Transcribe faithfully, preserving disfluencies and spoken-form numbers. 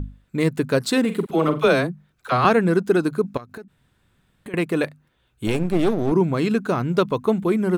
நேத்து கச்சேரிக்கு போனப்ப காரை நிறுத்துறதுக்கு பக்கத்துல இடம் கிடைக்கல, எங்கேயோ ஒரு மைலுக்கு அந்தப் பக்கம் போய் நிறுத்துனோம்.